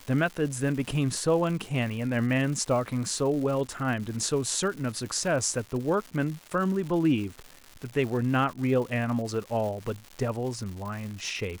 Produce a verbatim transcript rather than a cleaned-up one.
The methods then became so uncanny and their man-stalking so well-timed and so certain of success that the workmen firmly believed that they were not real animals at all, but devils in lion's shape.